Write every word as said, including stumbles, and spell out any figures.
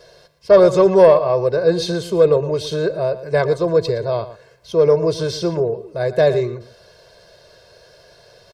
上个周末啊，我的恩师苏文龙牧师，呃，两个周末前啊，苏文龙牧师师母来带领